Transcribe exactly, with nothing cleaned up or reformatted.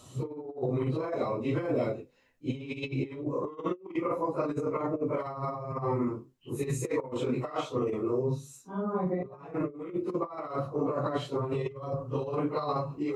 Sou muito legal, de verdade. E eu amo ir para Fortaleza para comprar, não sei se você gosta de castanha. Nossa, ah, é, lá é muito barato comprar castanha, eu adoro ir para lá.